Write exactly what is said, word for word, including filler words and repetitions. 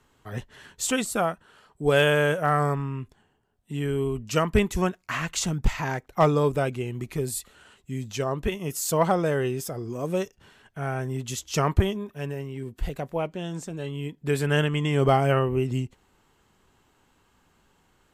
Right? Streets are where um you jump into an action-packed. I love that game because you jump in. It's so hilarious. I love it. And you just jump in, and then you pick up weapons, and then you there's an enemy nearby already.